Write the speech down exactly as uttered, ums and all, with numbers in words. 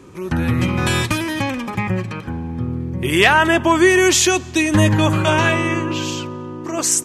Я не повірю, що ти не кохаєш.